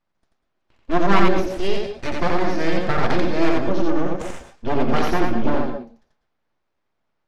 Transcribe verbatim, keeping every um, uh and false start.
Le Val-Est est arrosé par la rivière Mosolo dans le bassin du Don.